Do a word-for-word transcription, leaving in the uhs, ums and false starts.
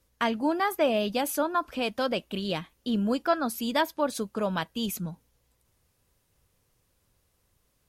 Algunas de ellas son objeto de cría y muy conocidas por su cromatismo.